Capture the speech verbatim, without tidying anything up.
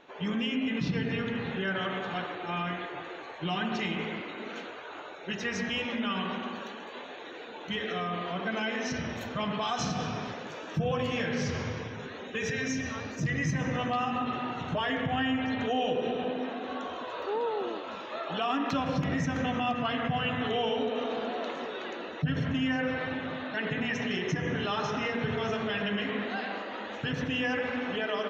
unique initiative we are uh, launching, which has been uh, be, uh, organized from past four years. This is Siri Sambrama five point oh. Launch of Siri Sambrama five point oh, fifth year continuously, except last year because of pandemic. Fifth year we are